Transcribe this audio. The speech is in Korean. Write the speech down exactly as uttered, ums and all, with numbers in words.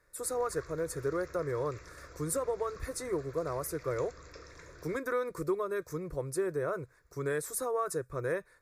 수사와 재판을 제대로 했다면 군사법원 폐지 요구가 나왔을까요? 국민들은 그동안의 군 범죄에 대한 군의 수사와 재판에